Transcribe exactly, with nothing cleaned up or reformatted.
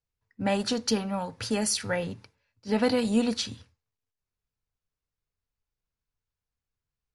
Major General Pierce Reid delivered a eulogy.